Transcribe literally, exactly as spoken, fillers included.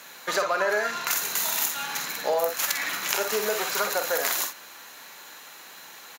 हमेशा बने रहें और पृथ्वी में विचरण करते रहें।